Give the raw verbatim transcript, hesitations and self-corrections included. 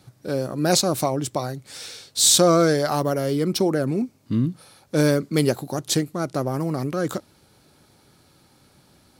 øh, og masser af faglig sparring, så øh, arbejder jeg hjemme to dage om ugen. Mm. Øh, men jeg kunne godt tænke mig, at der var nogle andre i